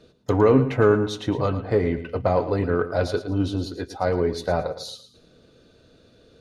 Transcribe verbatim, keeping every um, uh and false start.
The road turns to unpaved about later as it loses its highway status.